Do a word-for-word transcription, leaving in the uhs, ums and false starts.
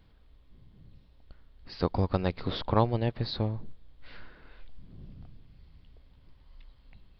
Estou colocando aqui os chroma, né, pessoal?